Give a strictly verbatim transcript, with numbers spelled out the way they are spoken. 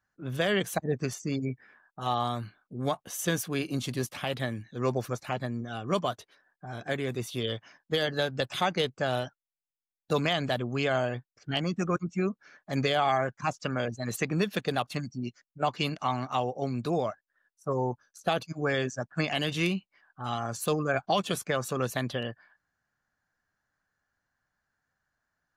Very excited to see, um, what since we introduced Titan, the RoboForce Titan uh, robot uh, earlier this year, they're the, the target uh, domain that we are planning to go into, and there are customers and a significant opportunity knocking on our own door. So starting with uh, clean energy, uh, solar, ultra scale solar center